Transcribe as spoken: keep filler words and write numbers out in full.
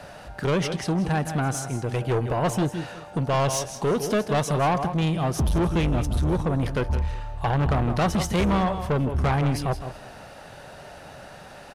grösste Gesundheitsmesse in der Region Basel. Um was geht es dort? Was erwartet mich als Besucherin, als Besucher, wenn ich dort angehe? Und das ist das Thema von Prime News Up.